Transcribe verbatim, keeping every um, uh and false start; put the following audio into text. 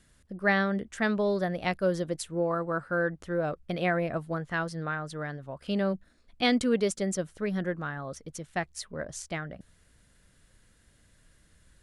The ground trembled, and the echoes of its roar were heard throughout an area of one thousand miles around the volcano, and to a distance of three hundred miles, its effects were astounding.